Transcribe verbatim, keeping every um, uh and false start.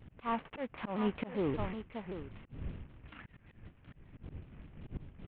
Pastor Tony Cahoot.